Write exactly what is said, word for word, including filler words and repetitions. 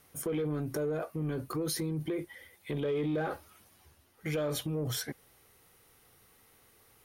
fue levantada una cruz simple en la isla Rasmussen.